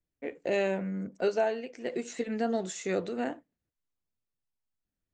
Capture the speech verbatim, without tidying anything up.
Ee, Özellikle üç filmden oluşuyordu ve